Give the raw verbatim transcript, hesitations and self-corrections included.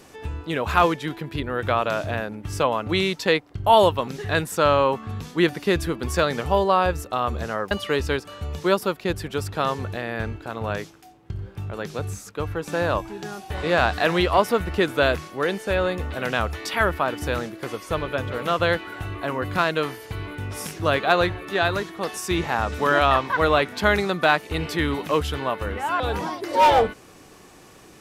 you know, how would you compete in a regatta and so on. We take all of them, and so we have the kids who have been sailing their whole lives um, and are fence racers. We also have kids who just come and kind of like are like, let's go for a sail. Yeah, and we also have the kids that were in sailing and are now terrified of sailing because of some event or another, and we're kind of like, I like, yeah, I like to call it C-hab. We're um, we're like turning them back into ocean lovers. One, two.